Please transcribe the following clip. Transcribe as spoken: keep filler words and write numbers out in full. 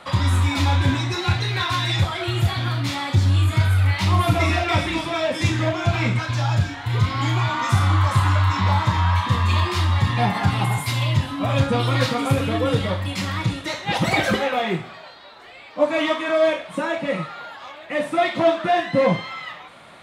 Ok, yo quiero ver, ¿sabe qué? Estoy contento